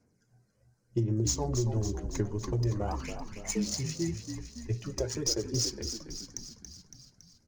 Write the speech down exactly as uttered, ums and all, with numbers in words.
Il me semble donc que votre démarche, justifiée, est tout à fait satisfaite.